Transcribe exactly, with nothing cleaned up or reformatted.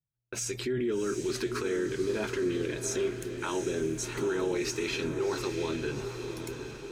A security alert was declared mid-afternoon at Saint Albans railway station north of London.